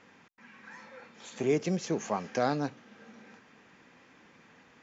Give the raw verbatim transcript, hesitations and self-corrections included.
встретимся у фонтана